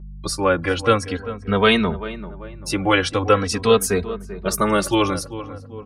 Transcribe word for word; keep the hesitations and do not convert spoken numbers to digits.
посылает гражданских на войну. Тем более, что в данной ситуации основная сложность